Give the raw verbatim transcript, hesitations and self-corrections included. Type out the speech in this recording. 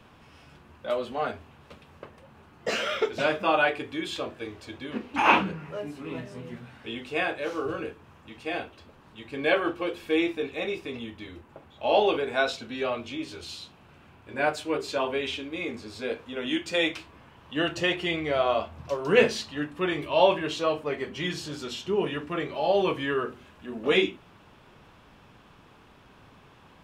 That was mine. Because I thought I could do something to do it. But you can't ever earn it. You can't. You can never put faith in anything you do. All of it has to be on Jesus. And that's what salvation means, is that, you know, you take, you're taking uh, a risk. You're putting all of yourself, like if Jesus is a stool, you're putting all of your, your weight